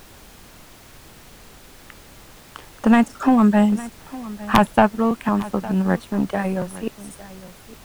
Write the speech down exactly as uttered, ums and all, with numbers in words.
The Knights of Columbus has several councils in the Richmond Diocese.